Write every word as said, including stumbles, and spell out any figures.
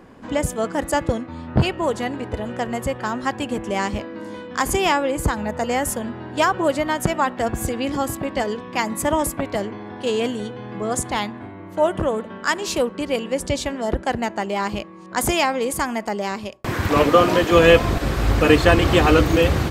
आपल्या स्वखर्चातून हे भोजन वितरण करण्याचे काम हाती घेतले आहे असे यावेळी सांगण्यात आले असून या भोजनाचे वाटप civil hospital, cancer hospital, KLE, bus stand, fort road आणि शेवटी रेलवे स्टेशनवर करण्यात आले आहे असे यावेळी सांगण्यात आले आहे। लॉकडाउन में जो है परेशानी की हालत में